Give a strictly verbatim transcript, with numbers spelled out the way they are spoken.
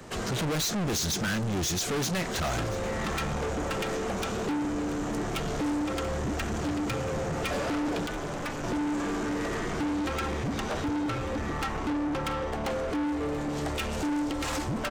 that a Western businessman uses for his necktie.